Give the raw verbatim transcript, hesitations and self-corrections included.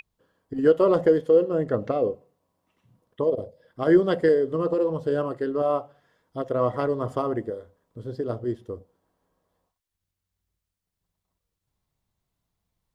Y yo todas las que he visto de él me han encantado, todas. Hay una que, no me acuerdo cómo se llama, que él va a trabajar a una fábrica, no sé si la has visto.